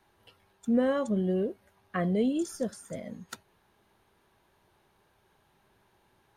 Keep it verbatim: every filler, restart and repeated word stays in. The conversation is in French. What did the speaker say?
Meurt le à Neuilly-sur-Seine.